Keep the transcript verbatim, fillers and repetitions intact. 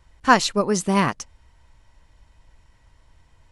Hush, what was that?